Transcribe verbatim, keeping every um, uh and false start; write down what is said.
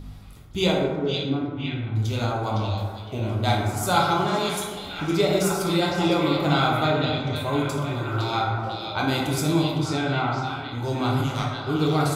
Pia kwenye njia wa humo ndani. Sasa Harmonize kupitia Insta yake leo inaonekana vibe tofauti, na ametusemea kuhusiana na ngoma hii.